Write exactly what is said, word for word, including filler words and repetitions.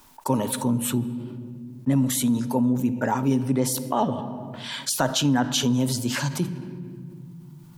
Konec konců nemusí nikomu vyprávět, kde spal. Stačí nadšeně vzdychat.